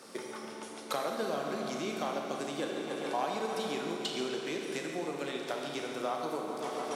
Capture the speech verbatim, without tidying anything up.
கடந்த ஆண்டு இதே காலப்பகுதியில் ஆயிரத்தி இருநூற்றி ஏழு பேர் தெருவோரங்களில் தங்கியிருந்ததாகவும்